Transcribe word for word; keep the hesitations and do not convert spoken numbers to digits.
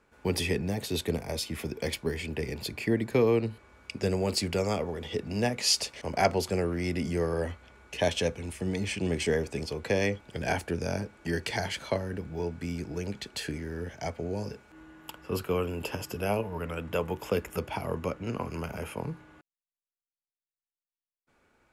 Once you hit next, it's going to ask you for the expiration date and security code. Then once you've done that, we're going to hit next. Um, Apple's going to read your Cash App information, make sure everything's okay. And after that, your Cash Card will be linked to your Apple Wallet. So let's go ahead and test it out. We're going to double click the power button on my iPhone.